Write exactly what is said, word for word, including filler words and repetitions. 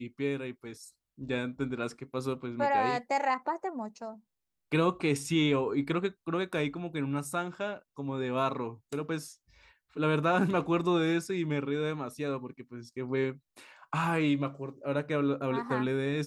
y piedra y pues ya entenderás qué pasó, pues me caí. Pero te raspaste mucho. Creo que sí, o- y creo que creo que caí como que en una zanja como de barro, pero pues la verdad me acuerdo de eso y me río demasiado porque pues es que fue, ay, me acuerdo, ahora que hablo- hablé- te hablé Ajá. de